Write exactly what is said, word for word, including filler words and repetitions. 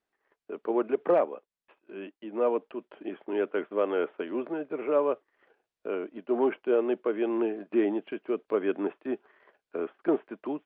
паводле права. І нават тут існуе так званая саюзная дзяржава, і думаю, што яны павінны дзейнічаць у адпаведнасці з Канстытуцыяй,